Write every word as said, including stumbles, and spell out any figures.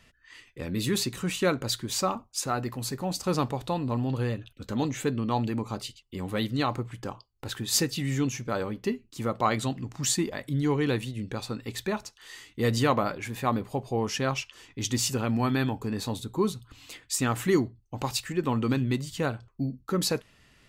Et à mes yeux, c'est crucial, parce que ça, ça a des conséquences très importantes dans le monde réel, notamment du fait de nos normes démocratiques. Et on va y venir un peu plus tard. Parce que cette illusion de supériorité, qui va par exemple nous pousser à ignorer l'avis d'une personne experte, et à dire bah, « je vais faire mes propres recherches, et je déciderai moi-même en connaissance de cause », c'est un fléau, en particulier dans le domaine médical, où, comme ça